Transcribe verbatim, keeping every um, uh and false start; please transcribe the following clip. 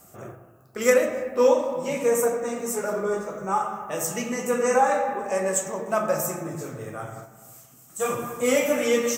Clear है? तो ये कह सकते हैं कि सी डब्ल्यू एच अपना एसिडिक नेचर दे रहा है और एन एच टू अपना बेसिक नेचर दे रहा है। चलो एक रिएक्शन